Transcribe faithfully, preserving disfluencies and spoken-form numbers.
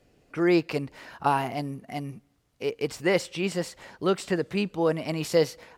Greek, and uh, and and it's this. Jesus looks to the people and, and he says,